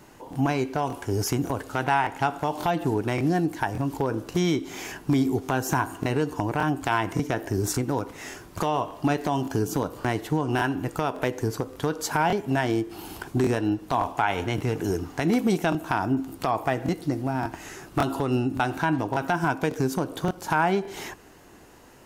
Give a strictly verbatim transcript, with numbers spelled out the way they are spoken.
ไม่ต้องถือศีลอดก็ได้ครับเพราะเขาอยู่ในเงื่อนไขของคนที่มีอุปสรรคในเรื่องของร่างกายที่จะถือศีลอดก็ไม่ต้องถือศีลอดในช่วงนั้นแล้วก็ไปถือศีลอดชดใช้ในเดือนต่อไปในเดือนอื่นแต่นี่มีคำถามต่อไปนิดหนึ่งว่าบางคนบางท่านบอกว่าถ้าหากไปถือศีลอดชดใช้